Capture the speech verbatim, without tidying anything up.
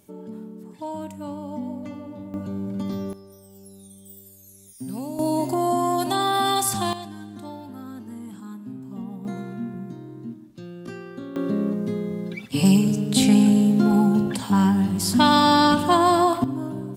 노고나 사는 동안에 한 번 잊지 못할 사람을